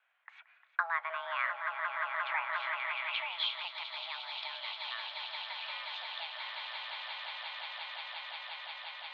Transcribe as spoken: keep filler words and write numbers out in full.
eleven a.m. Trash picked up a yellow donut.